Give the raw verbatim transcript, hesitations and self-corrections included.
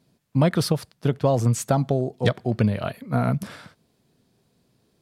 Microsoft drukt wel zijn stempel op ja. OpenAI. Uh,